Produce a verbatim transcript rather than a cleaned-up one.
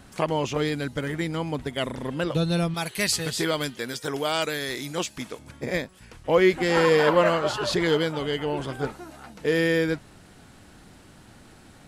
Estamos hoy en el Peregrino, en Monte Carmelo. Donde los marqueses. Efectivamente, en este lugar eh, inhóspito. Hoy que, bueno, sigue lloviendo, ¿qué, qué vamos a hacer? Eh, de